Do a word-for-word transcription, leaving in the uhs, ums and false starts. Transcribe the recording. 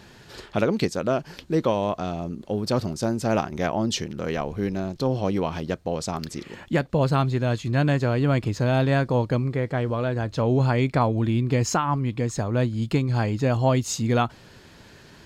係啦，咁其實咧呢、呢個誒、呃、澳洲同新西蘭嘅安全旅遊圈咧，都可以話係一波三折。一波三折啊！原因咧就係因為其實咧呢一個咁嘅計劃咧，就係早喺舊年嘅三月嘅時候咧已經係即係開始㗎啦。